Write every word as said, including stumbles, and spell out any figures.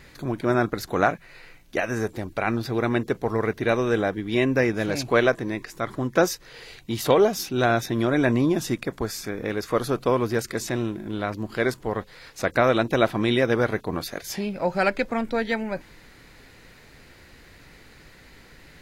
como que iban al preescolar, ya desde temprano, seguramente por lo retirado de la vivienda y de sí. la escuela, tenían que estar juntas y solas, la señora y la niña, así que pues eh, el esfuerzo de todos los días que hacen las mujeres por sacar adelante a la familia debe reconocerse. Sí, ojalá que pronto haya un